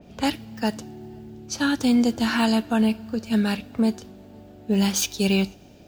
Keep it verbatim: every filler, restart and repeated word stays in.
tärkad, saad enda tähelepanekud ja märkmed üles kirjutada.